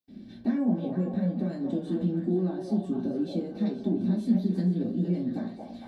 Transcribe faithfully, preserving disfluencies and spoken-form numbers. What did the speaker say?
当然，我们也会判断，就是评估了事主的一些态度，他是不是真的有意愿改。